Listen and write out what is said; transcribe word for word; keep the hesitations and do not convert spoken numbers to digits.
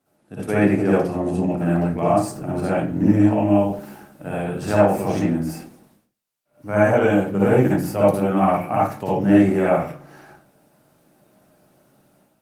Het tweede gedeelte van de zonnepanelenplast. En we zijn nu helemaal uh, zelfvoorzienend. Wij hebben berekend dat we na acht tot negen jaar